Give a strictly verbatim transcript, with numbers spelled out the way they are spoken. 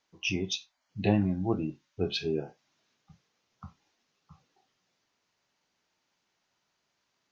Jet, Damien Woody lives here.